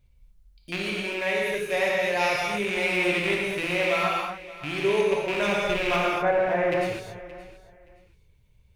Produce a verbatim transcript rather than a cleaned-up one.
ई उन्नीस सौ तिरासी में निर्मित सिनेमा हीरोक पुनः फिल्मांकन अछि।